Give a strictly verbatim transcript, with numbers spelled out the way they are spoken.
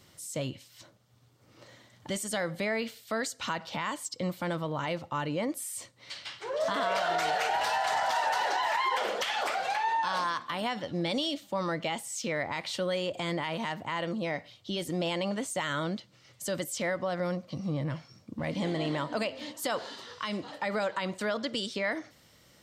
safe. This is our very first podcast in front of a live audience. Um, uh, I have many former guests here, actually, and I have Adam here. He is manning the sound. So if it's terrible, everyone can, you know, write him an email. Okay, so I'm, I wrote, I'm thrilled to be here.